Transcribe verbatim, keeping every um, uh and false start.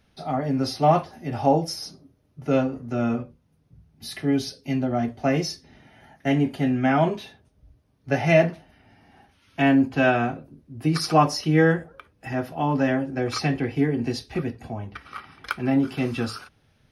are in the slot. It holds the, the screws in the right place. Then you can mount the head, and uh, these slots here have all their, their center here in this pivot point. And then you can just